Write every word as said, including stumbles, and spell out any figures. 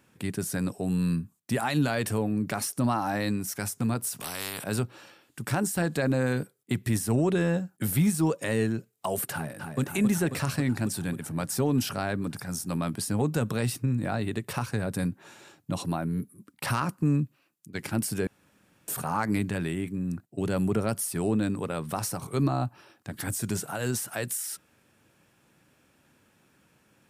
geht es denn um die Einleitung, Gast Nummer eins, Gast Nummer zwei. Also du kannst halt deine Episode visuell aufteilen. Und in diese Kacheln kannst du dann Informationen schreiben und du kannst es nochmal ein bisschen runterbrechen. Ja, jede Kachel hat dann nochmal Karten. Da kannst du dann Fragen hinterlegen oder Moderationen oder was auch immer. Dann kannst du das alles als